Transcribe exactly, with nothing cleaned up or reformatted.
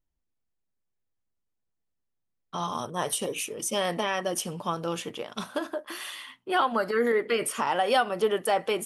哦，那确实，现在大家的情况都是这样，要么就是被裁了，要么就是在被